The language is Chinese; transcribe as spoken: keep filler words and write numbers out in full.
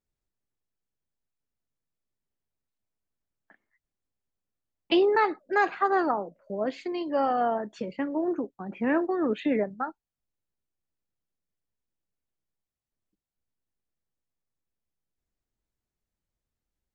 诶，那那他的老婆是那个铁扇公主吗？铁扇公主是人吗？